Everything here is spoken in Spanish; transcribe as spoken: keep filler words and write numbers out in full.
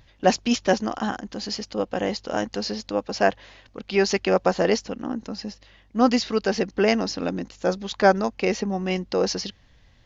las pistas, ¿no? Ah, entonces esto va para esto, ah, entonces esto va a pasar, porque yo sé que va a pasar esto, ¿no? Entonces no disfrutas en pleno, solamente estás buscando que ese momento, esa circunstancia